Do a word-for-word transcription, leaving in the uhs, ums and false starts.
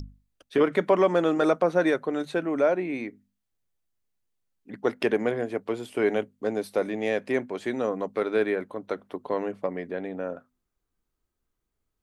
Sí, porque por lo menos me la pasaría con el celular y, y cualquier emergencia, pues estoy en el, en esta línea de tiempo, si no, no perdería el contacto con mi familia ni nada.